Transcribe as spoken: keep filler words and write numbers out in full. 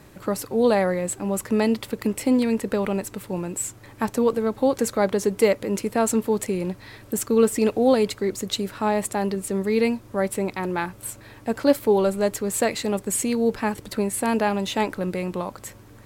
across all areas and was commended for continuing to build on its performance. After what the report described as a dip in two thousand fourteen, the school has seen all age groups achieve higher standards in reading, writing and maths. A cliff fall has led to a section of the seawall path between Sandown and Shanklin being blocked.